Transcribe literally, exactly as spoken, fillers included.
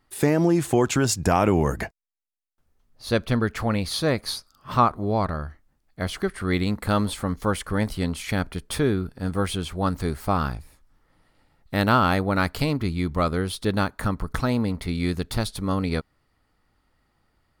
family fortress dot org. September twenty-sixth, hot water. Our scripture reading comes from First Corinthians chapter two and verses one through five. And I, when I came to you, brothers, did not come proclaiming to you the testimony of